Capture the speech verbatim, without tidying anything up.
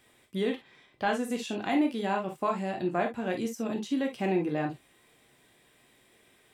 spielt, da sie sich schon einige Jahre vorher in Valparaíso in Chile kennengelernt